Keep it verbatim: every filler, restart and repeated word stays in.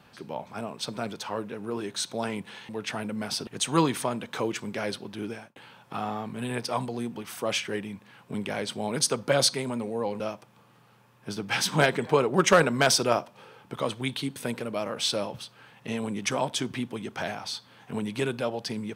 basketball. I don't, sometimes it's hard to really explain. We're trying to mess it. It's really fun to coach when guys will do that. Um, and it's unbelievably frustrating when guys won't. It's the best game in the world up, is the best way I can put it. We're trying to mess it up because we keep thinking about ourselves. And when you draw two people, you pass. And when you get a double team, you